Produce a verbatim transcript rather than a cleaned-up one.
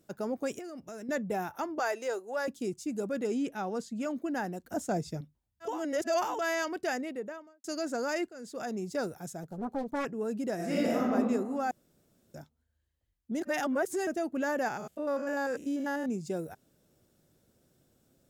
sakamakon irin ɓarnar da ambaliyar ruwa ke ci gaba da yi a wasu yankuna na ƙasashen. Kowanne tsawon baya mutane da dama sun rasa rayukansu a Nijar a sakamakon faɗuwar gidaje da ambaliyar ruwa. Min kai amma sai ta kula da abubuwan na Nijar.